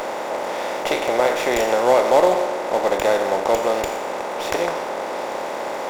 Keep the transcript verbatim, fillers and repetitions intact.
Check and make sure you're in the right model. I've got to go to my Goblin setting.